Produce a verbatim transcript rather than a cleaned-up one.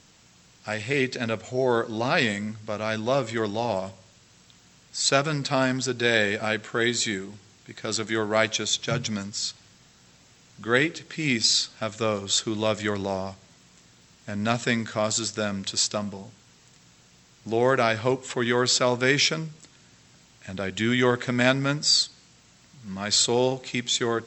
I hate and abhor lying, but I love your law. Seven times a day I praise you because of your righteous judgments. Great peace have those who love your law, and nothing causes them to stumble. Lord, I hope for your salvation, and I do your commandments. My soul keeps your